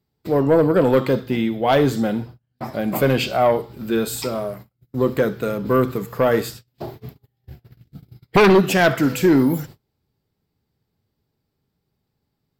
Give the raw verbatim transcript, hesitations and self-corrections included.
Lord willing, we're going to look at the wise men and finish out this uh, look at the birth of Christ. Here in Luke chapter two,